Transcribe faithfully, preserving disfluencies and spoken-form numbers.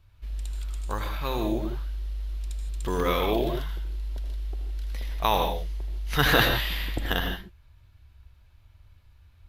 Or ho, bro. Oh.